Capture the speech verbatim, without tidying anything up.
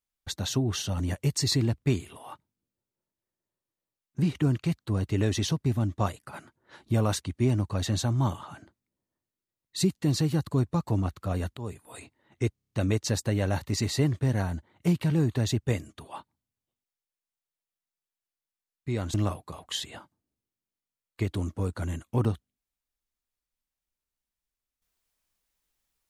vasta suussaan ja etsi sille piiloa. Vihdoin kettuäiti löysi sopivan paikan ja laski pienokaisensa maahan. Sitten se jatkoi pakomatkaa ja toivoi, että metsästäjä lähtisi sen perään eikä löytäisi pentua. Pian laukauksia. Ketun poikanen odotti.